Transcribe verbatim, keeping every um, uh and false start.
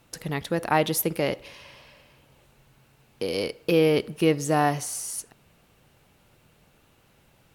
to connect with. I just think it, it, it gives us